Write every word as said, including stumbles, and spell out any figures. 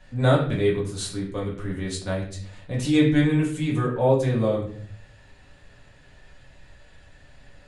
not been able to sleep on the previous night, and he had been in a fever all day long.